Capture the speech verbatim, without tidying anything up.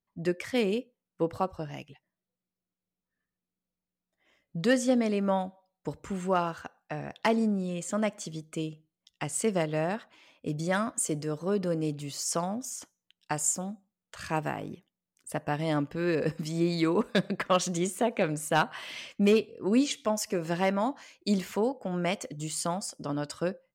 de créer vos propres règles. Deuxième élément pour pouvoir euh, aligner son activité à ses valeurs, eh bien, c'est de redonner du sens à son travail. Ça paraît un peu vieillot quand je dis ça comme ça. Mais oui, je pense que vraiment, il faut qu'on mette du sens dans notre